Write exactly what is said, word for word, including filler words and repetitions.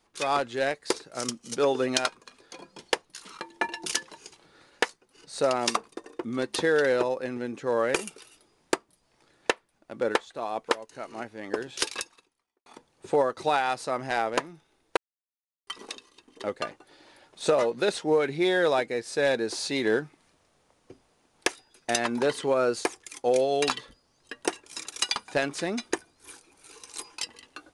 projects. I'm building up some material inventory. I better stop or I'll cut my fingers. For a class I'm having. Okay, so this wood here, like I said, is cedar, and this was old fencing.